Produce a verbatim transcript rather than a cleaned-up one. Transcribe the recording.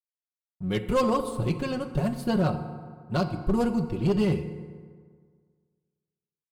మెట్రోలో సైకిళ్లను తయారిస్తారా? నాకిప్పటి వరకు తెలియదే.